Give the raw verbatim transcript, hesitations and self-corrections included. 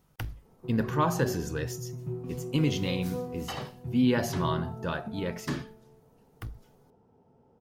In the processes list, its image name is V S mon dot E X E.